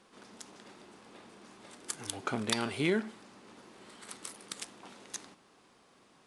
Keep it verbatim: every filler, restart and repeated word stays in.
And we'll come down here.